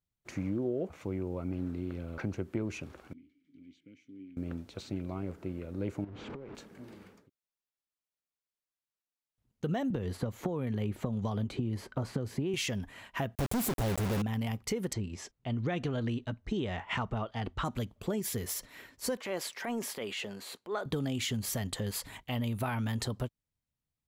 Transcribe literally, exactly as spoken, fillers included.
to you all for your, I mean, the uh, contribution. I mean, especially, I mean, just in line of the uh, Lei Feng spirit. The members of Foreign Lei Feng Volunteers Association have participated in many activities and regularly appear help out at public places, such as train stations, blood donation centers, and environmental protection.